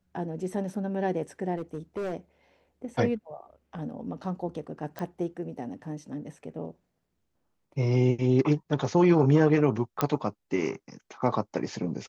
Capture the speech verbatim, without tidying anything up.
あの実際にその村で作られていて、でそういはいうのをあの、まあ、観光客が買っていくみたいな感じなんですけど、い。えー、え、なんかそういうお土産の物価とかって高かったりするんですか？